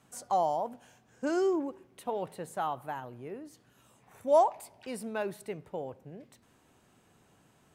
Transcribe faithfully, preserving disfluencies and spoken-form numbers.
of who taught us our values, what is most important,